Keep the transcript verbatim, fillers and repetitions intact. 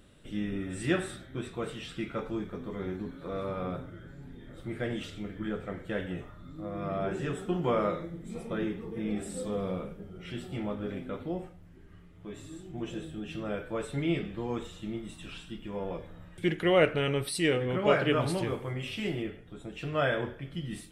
И Зевс, то есть классические котлы, которые идут э, с механическим регулятором тяги. А Зевс Turbo состоит из шести моделей котлов, то есть с мощностью начиная от восьми до семидесяти шести киловатт. Перекрывает, наверное, все Перекрывает, потребности. Да, много помещений, то есть начиная от пятидесяти